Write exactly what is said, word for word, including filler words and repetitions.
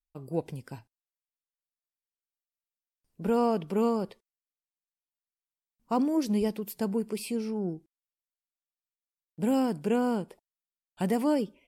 гопника. Брат, брат, а можно я тут с тобой посижу? Брат, брат, а давай